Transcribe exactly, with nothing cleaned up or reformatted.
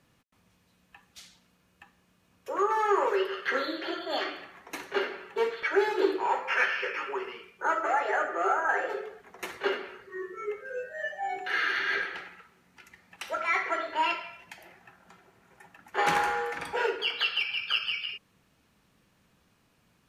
Ooh, it's Tweety. It's Tweety. I'll catch you, Tweety. Oh boy, oh boy. Look out, Tweety Pet.